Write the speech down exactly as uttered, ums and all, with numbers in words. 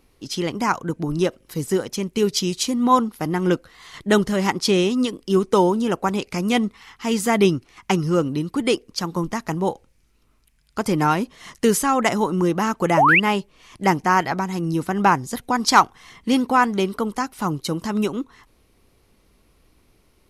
vị trí lãnh đạo được bổ nhiệm phải dựa trên tiêu chí chuyên môn và năng lực, đồng thời hạn chế những yếu tố như là quan hệ cá nhân hay gia đình ảnh hưởng đến quyết định trong công tác cán bộ. Có thể nói, từ sau Đại hội mười ba của Đảng đến nay, Đảng ta đã ban hành nhiều văn bản rất quan trọng liên quan đến công tác phòng chống tham nhũng